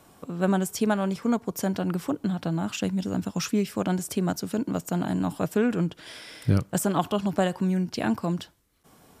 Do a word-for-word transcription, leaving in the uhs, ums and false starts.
wenn man das Thema noch nicht hundert Prozent dann gefunden hat danach, stelle ich mir das einfach auch schwierig vor, dann das Thema zu finden, was dann einen noch erfüllt und ja. was dann auch doch noch bei der Community ankommt.